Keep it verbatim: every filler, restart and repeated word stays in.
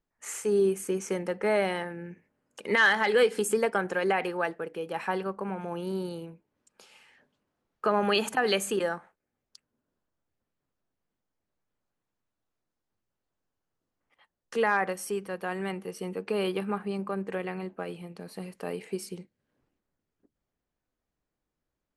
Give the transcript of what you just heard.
Sí, sí, siento que, mm, que nada, es algo difícil de controlar igual, porque ya es algo como muy, como muy establecido. Claro, sí, totalmente. Siento que ellos más bien controlan el país, entonces está difícil.